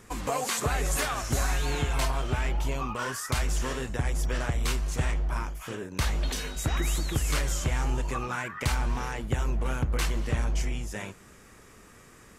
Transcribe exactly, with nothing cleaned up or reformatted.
Both slice, yeah, I hit hard like Kimbo Slice. Roll the dice, but I hit jackpot for the night. Freakin' freakin' fresh, yeah, I'm looking like God. My young blood breaking down trees ain't